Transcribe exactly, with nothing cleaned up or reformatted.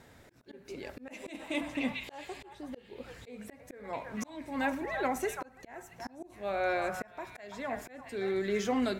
Le pire. Ça va faire quelque chose de beau. Exactement. Donc on a voulu lancer ce podcast pour euh, faire partager en fait euh, les gens de notre